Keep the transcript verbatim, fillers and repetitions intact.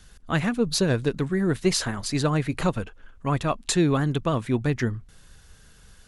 I have observed that the rear of this house is ivy covered, right up to and above your bedroom.